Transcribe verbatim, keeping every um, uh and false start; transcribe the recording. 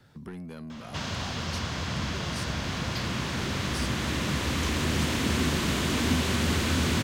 bring them uh,